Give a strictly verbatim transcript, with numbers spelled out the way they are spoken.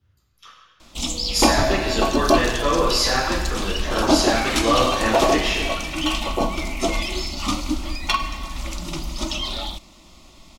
Sapphic is a portmanteau of sapphic from the term sapphic love and fiction.